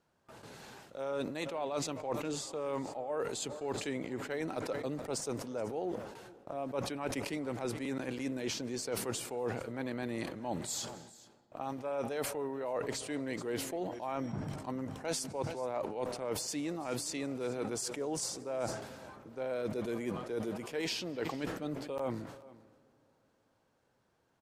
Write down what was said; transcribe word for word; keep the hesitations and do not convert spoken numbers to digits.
Uh, NATO alliance importance um, are supporting Ukraine at an unprecedented level, uh, but the United Kingdom has been a lead nation in these efforts for many, many months. And uh, therefore we are extremely grateful. I'm, I'm impressed by what, I, what I've seen. I've seen the, the skills, the, the, the, the, the dedication, the commitment, um,